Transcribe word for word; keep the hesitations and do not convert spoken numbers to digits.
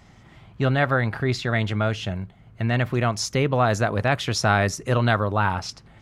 you'll never increase your range of motion. And then if we don't stabilize that with exercise, it'll never last.